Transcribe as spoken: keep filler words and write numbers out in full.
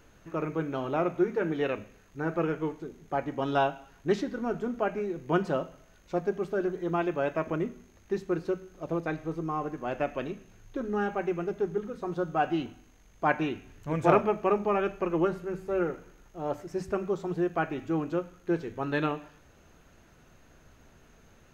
गर्न पनि नहोला र दुईटा मिलेर नयाँ प्रकारको पार्टी बन्ला। निश्चित रूपमा जुन पार्टी बन्छ सत्तर प्रतिशत अहिले एमाले भए तापनि तीस प्रतिशत अथवा चालीस प्रतिशत माओवादी भए तापनि त्यो नयाँ पार्टी बन्छ त्यो बिल्कुल संसदवादी पार्टी परम्परा परम्परागत प्रकार वेस्टमिन्स्टर सिस्टमको संसदीय पार्टी जो हुन्छ त्यो चाहिँ बन्दैन।